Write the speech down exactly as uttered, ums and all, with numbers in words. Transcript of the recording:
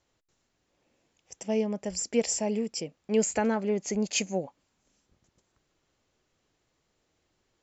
в твоем это в сбер салюте не устанавливается ничего